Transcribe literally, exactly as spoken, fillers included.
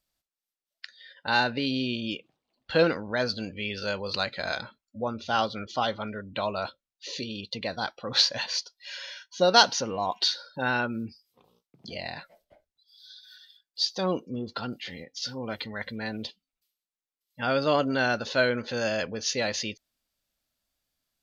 Uh, the permanent resident visa was like a one thousand five hundred dollar fee to get that processed. So that's a lot. Um, yeah. Just don't move country. It's all I can recommend. I was on uh, the phone for with C I C